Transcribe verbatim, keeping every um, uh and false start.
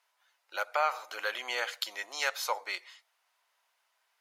La part de la lumière qui n'est ni absorbée